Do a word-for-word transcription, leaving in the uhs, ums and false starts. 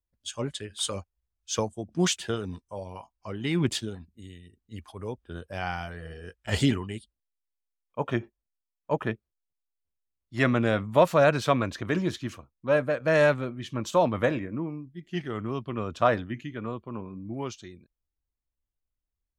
holde til. Så, så robustheden og, og levetiden i, i produktet er, øh, er helt unik. Okay, okay. Jamen, øh, hvorfor er det så, man skal vælge skifer? Hvad, hvad, hvad er, hvis man står med valget? Nu, vi kigger jo noget på noget tegl, vi kigger noget på noget mursten.